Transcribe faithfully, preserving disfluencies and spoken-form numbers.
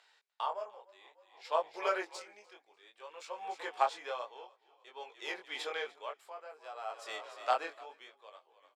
আমার মতে সবগুলারে চিহ্নিত করে জনসম্মুখে ফাঁসি দেওয়া হোক এবং এর পিছনের গডফাদার যারা আছে তাদেরকেও বের করা হোক।